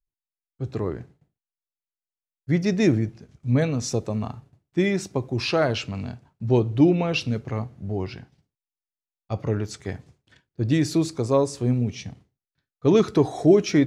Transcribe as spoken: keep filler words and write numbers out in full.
Петрові: «Відійди від мене, сатана, ти спокушаєш мене, бо думаєш не про Боже, а про людське». Тоді Ісус сказав своїм учням: «Коли хто хоче